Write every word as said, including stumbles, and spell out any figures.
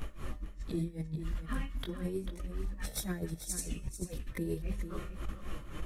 Un a dweud llais wedi